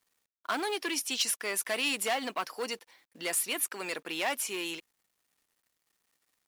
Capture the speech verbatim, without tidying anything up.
Оно не туристическое, скорее идеально подходит для светского мероприятия или